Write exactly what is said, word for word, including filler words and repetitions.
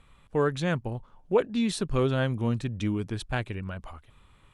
For example, what do you suppose I am going to do with this packet in my pocket?